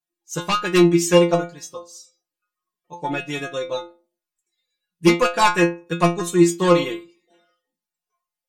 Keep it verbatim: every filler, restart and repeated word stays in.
să facă din Biserica lui Hristos o comedie de doi bani. Din păcate, pe parcursul istoriei,